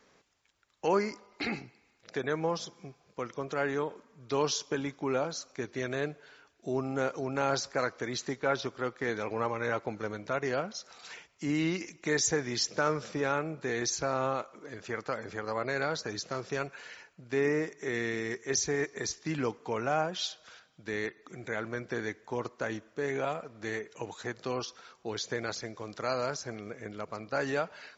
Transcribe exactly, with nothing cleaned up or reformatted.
Hoy tenemos, por el contrario, dos películas que tienen una, unas características, yo creo que de alguna manera complementarias, y que se distancian de esa, en cierta, en cierta manera, se distancian de eh, ese estilo collage, de realmente de corta y pega, de objetos o escenas encontradas en, en la pantalla,